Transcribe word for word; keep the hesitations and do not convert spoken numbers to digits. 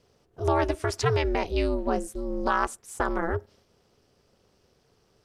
Laura, the first time I met you was last summer.